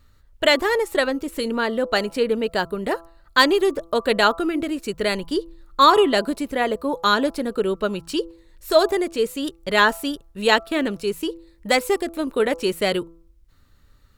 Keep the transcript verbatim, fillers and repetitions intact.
ప్రధాన స్రవంతి సినిమాల్లో పనిచేయడమే కాకుండా, అనిరుధ్ ఒక డాక్యుమెంటరీ చిత్రానికి, ఆరు లఘు చిత్రాలకు ఆలోచనకు రూపం ఇచ్చి, శోధన చేసి, రాసి, వ్యాఖ్యానం చేసి, దర్శకత్వం కూడా చేశారు.